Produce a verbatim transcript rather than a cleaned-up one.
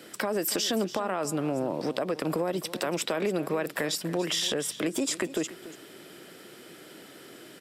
сказать совершенно по-разному вот об этом говорить, потому что Алина говорит, конечно, больше с политической точки